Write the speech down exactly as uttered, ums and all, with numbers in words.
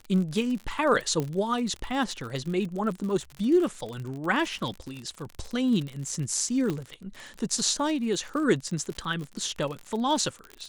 In gay Paris, a wise pastor has made one of the most beautiful and rational pleas for plain and sincere living that society has heard since the time of the Stoic philosophers.